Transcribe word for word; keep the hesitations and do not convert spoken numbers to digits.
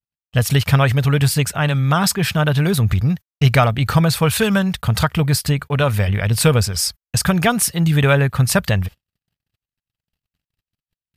Letztlich kann euch Metrologistics eine maßgeschneiderte Lösung bieten, egal ob E-Commerce Fulfillment, Kontraktlogistik oder Value-Added Services. Es können ganz individuelle Konzepte entwickeln.